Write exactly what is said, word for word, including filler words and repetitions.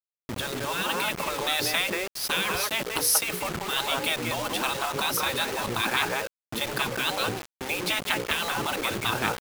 जलद्वार के खुलने से साठ से अस्सी फुट पानी के दो झरनों का सृजन होता है, जिनका पानी नीचे चट्टानों पर गिरता है।